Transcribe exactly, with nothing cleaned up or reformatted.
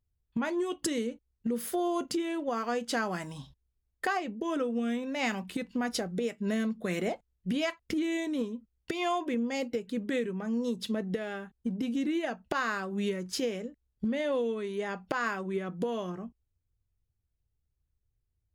ma nyutti lupur tye woko i cawani ka ibolo wangi neno kit ma cabit nen kwede byek tye ni pinyo bi medde ki bedo mangic mada i digri apar wiye acel me o i apar wiye aboro